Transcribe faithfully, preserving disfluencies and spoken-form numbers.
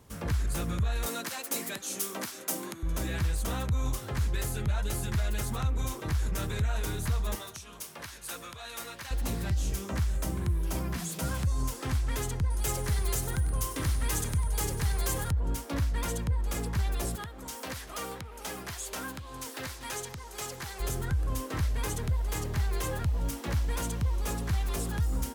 Забывай, но так не хочу. Я не смогу, без тебя, без тебя не смогу. Набираю и снова молчу. Забывай, но так не хочу. Я не смогу, без тебя, без тебя не смогу. Без тебя, без тебя не смогу. Без тебя, без тебя не смогу. Не смогу, без тебя, без тебя не смогу. Без тебя, без тебя не смогу. Без тебя, без тебя не смогу.